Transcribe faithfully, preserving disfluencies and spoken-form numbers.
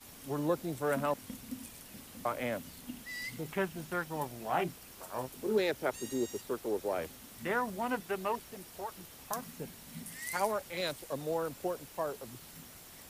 We're looking for a house uh, ants. Because the circle of life, bro. What do ants have to do with the circle of life? They're one of the most important parts of it. How are ants a more important part of the